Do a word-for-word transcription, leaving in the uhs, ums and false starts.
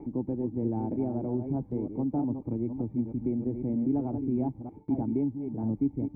COPE desde la Ría de Arousa te contamos proyectos incipientes en Vilagarcía y también la noticia